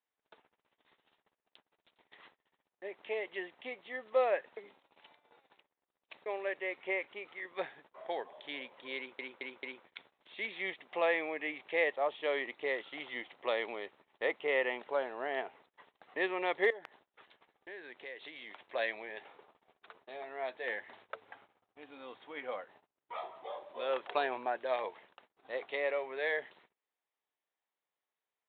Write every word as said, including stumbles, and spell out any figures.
That cat just kicked your butt. Gonna let that cat kick your butt. Poor kitty, kitty, kitty, kitty, kitty. She's used to playing with these cats. I'll show you the cat she's used to playing with. That cat ain't playing around. This one up here, this is the cat she's used to playing with. That one right there. This is a little sweetheart. Loves playing with my dog. That cat over there,